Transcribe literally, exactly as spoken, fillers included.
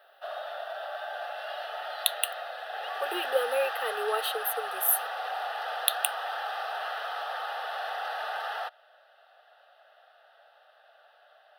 Olú ìlú Amẹ́ríkà ni Washington D C.